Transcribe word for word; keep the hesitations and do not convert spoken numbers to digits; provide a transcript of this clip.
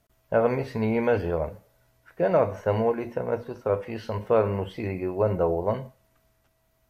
Aɣmis n yimaziɣen, efk-aneɣ-d tamuɣli tamatut ɣef yisenfaren n usideg wanda wwḍen.